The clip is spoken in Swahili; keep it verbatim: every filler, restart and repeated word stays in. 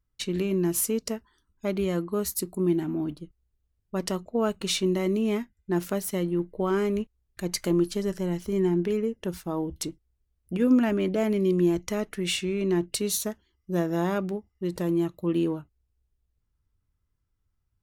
ishirini na sita hadi Agosti kumi na moja. Watakuwa wakishindania nafasi ya jukwaani katika michezo thelathini na mbili tofauti. Jumla medani ni mia tatu ishirini na tisa za dhahabu zitanyakuliwa.